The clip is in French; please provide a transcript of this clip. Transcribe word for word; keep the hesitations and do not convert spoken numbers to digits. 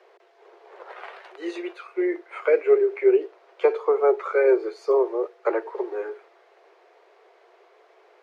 dix-huit rue Fred Joliot-Curie, quatre-vingt-treize, cent vingt à La Courneuve